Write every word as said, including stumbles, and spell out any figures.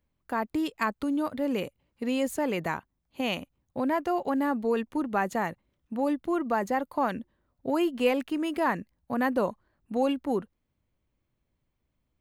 ᱠᱟᱴᱤᱪ ᱟᱹᱛᱩ ᱧᱚᱜ ᱨᱮᱞᱮ ᱨᱤᱭᱟᱹᱞᱥᱟᱹᱞ ᱮᱫᱟ᱾ ᱦᱮᱸ, ᱚᱱᱟ ᱫᱚ ᱚᱱᱟ ᱵᱳᱞᱯᱩᱨ ᱵᱟᱡᱟᱨ, ᱵᱳᱞᱯᱩᱨ ᱵᱟᱡᱟᱨ ᱠᱷᱚᱱ ᱳᱭ ᱜᱮᱞ ᱠᱤᱢᱤ ᱜᱟᱱ ᱚᱱᱟ ᱫᱚ ᱵᱳᱞᱯᱩᱨ᱾